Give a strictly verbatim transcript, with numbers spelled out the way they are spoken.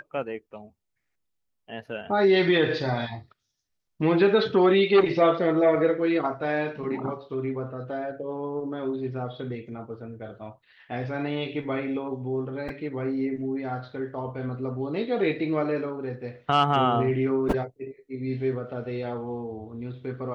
पक्का देखता हूँ, ऐसा है। हाँ ये भी अच्छा है। मुझे तो स्टोरी के हिसाब से, मतलब अगर कोई आता है थोड़ी बहुत स्टोरी बताता है तो मैं उस हिसाब से देखना पसंद करता हूँ। ऐसा नहीं है कि भाई लोग बोल रहे हैं कि भाई ये मूवी आजकल टॉप है, मतलब वो नहीं, जो रेटिंग वाले लोग रहते हैं हाँ जो हाँ। रेडियो या फिर टीवी पे बताते या वो न्यूज़पेपर